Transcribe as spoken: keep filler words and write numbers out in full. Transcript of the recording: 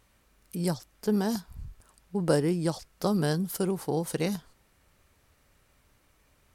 jatte med. Hun bare jatta med den for å få fred.